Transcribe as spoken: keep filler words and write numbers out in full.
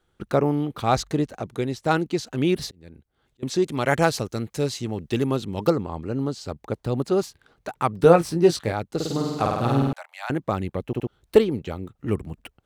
کرُن، خاصکرِتھ افغانستان کِس امیر سندین، ییٚمہِ سۭتۍ مراٹھا سلطنتس یِمو دِلہِ منٛز مۄغل معاملن منٛز سبقت تھٲومٕژ ٲس، تہٕ ابدال سندِس قیادتس منٛز افغانن درمیان پانی پتُک ترٛیٚیِم جنگ لوٚڑمُت۔